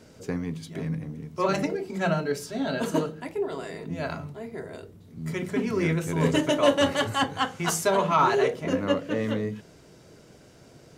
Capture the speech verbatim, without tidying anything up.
It's Amy just yeah. being Amy. Well, I think we can kind of understand it. So I can relate. Yeah. I hear it. Could, could you leave? It's a little difficult. He's so hot, I can't. No, Amy.